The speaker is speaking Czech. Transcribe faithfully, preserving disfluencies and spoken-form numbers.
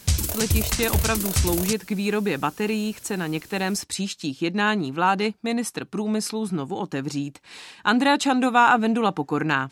Letiště opravdu sloužit k výrobě baterií chce na některém z příštích jednání vlády ministr průmyslu znovu otevřít. Andrea Čandová a Vendula Pokorná.